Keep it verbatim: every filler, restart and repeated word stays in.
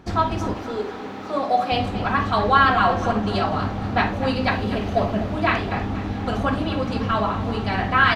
ชอบที่สุดคือคือโอเคถึงว่าถ้าเขาว่าเราคนเดียวอะแบบคุยกันอย่างมีเหตุผลเหมือนผู้ใหญ่แบบเหมือนคนที่มีวุฒิภาวะคุยกันได้